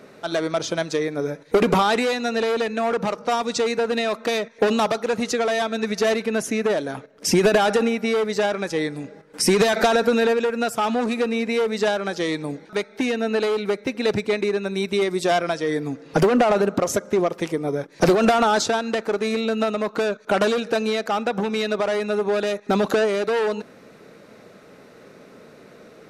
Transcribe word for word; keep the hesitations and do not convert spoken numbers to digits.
അല്ല വിമർശനം ചെയ്യുന്നത്. ഒരു ഭാര്യ എന്ന നിലയിൽ എന്നോട് ഭർത്താവ് ചെയ്തതിനെയൊക്കെ ഒന്ന് അപഗ്രഥിച്ചു കളയാമെന്ന് വിചാരിക്കുന്ന സീതയല്ല. സീത രാജനീതിയെ വിചാരണ ചെയ്യുന്നു. സീത അക്കാലത്ത് നിലവിലിരുന്ന സാമൂഹിക നീതിയെ വിചാരണ ചെയ്യുന്നു. വ്യക്തി എന്ന നിലയിൽ വ്യക്തിക്ക് ലഭിക്കേണ്ടിയിരുന്ന നീതിയെ വിചാരണ ചെയ്യുന്നു. അതുകൊണ്ടാണ് അതിന് പ്രസക്തി വർദ്ധിക്കുന്നത്. അതുകൊണ്ടാണ് ആശാന്റെ കൃതിയിൽ നിന്ന് നമുക്ക് കടലിൽ തങ്ങിയ കാന്തഭൂമി എന്ന് പറയുന്നത് പോലെ നമുക്ക് ഏതോ ഒന്ന്